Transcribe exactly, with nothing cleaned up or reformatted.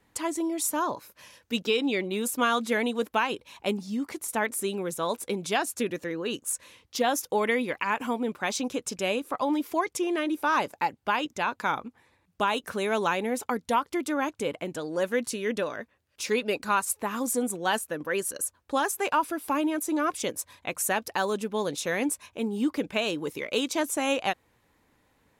yourself. Begin your new smile journey with Byte, and you could start seeing results in just two to three weeks. Just order your at-home impression kit today for only fourteen ninety-five at byte dot com. Byte Clear aligners are doctor-directed and delivered to your door. Treatment costs thousands less than braces. Plus, they offer financing options, accept eligible insurance, and you can pay with your H S A and